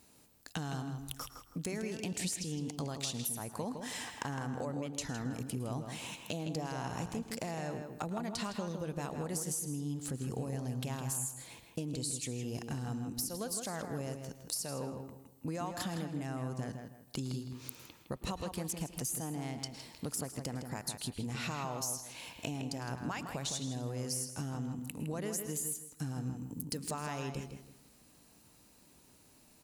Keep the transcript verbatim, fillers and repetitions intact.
um, very interesting election cycle, um, or midterm, if you will. And uh, I think uh, I want to talk a little bit about what does this mean for the oil and gas industry. Um, so let's start with, so we all kind of know that the Republicans kept the Senate. Looks like the Democrats are keeping the House. And uh, my question, though, is um, what is this um, divide